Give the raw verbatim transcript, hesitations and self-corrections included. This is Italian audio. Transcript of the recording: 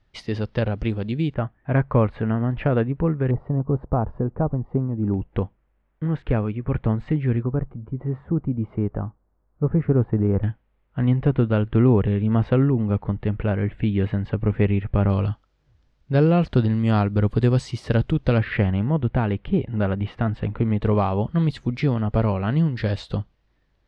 steso a terra privo di vita, raccolse una manciata di polvere e se ne cosparse il capo in segno di lutto. Uno schiavo gli portò un seggio ricoperto di tessuti di seta. Lo fecero sedere. Annientato dal dolore, rimase a lungo a contemplare il figlio senza proferir parola. Dall'alto del mio albero potevo assistere a tutta la scena in modo tale che, dalla distanza in cui mi trovavo, non mi sfuggiva una parola né un gesto.